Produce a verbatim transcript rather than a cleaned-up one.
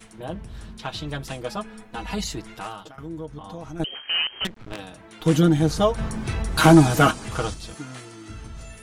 자신감 생겨서 난 할 수 있다. 작은 것부터 어. 하나 네. 도전해서 가능하다. 그렇죠. 음.